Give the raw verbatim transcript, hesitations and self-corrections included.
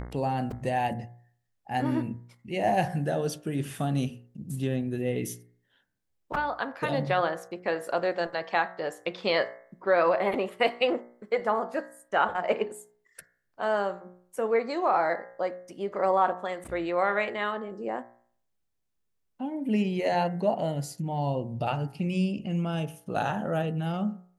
plant dad. And yeah, that was pretty funny during the days. Well, I'm kind of yeah. jealous because other than a cactus, I can't grow anything. It all just dies. Um, so where you are, like, do you grow a lot of plants where you are right now in India? Currently, yeah, I've got a small balcony in my flat right now.